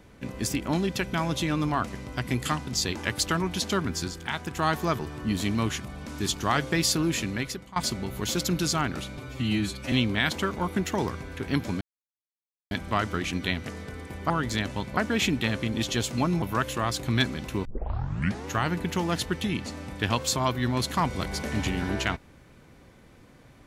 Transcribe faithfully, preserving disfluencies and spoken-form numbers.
is the only technology on the market that can compensate external disturbances at the drive level using motion. This drive-based solution makes it possible for system designers to use any master or controller to implement vibration damping. For example, vibration damping is just one of Rexroth's commitment to drive and control expertise to help solve your most complex engineering challenges.